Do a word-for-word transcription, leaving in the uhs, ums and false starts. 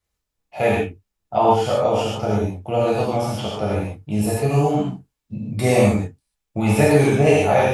حلو. او ش... او شابترين، كل واحد ياخد مثلا شابترين يذاكرهم جامد، ويذاكر الباقي عادي.